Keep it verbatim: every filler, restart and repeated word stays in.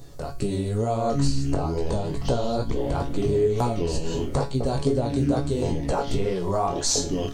Ducky rocks, duck, duck, duck, ducky rocks, ducky, ducky, ducky, ducky, ducky rocks.